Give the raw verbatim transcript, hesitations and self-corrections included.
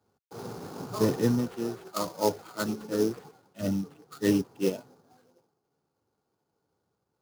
The images are of hunters and prey deer.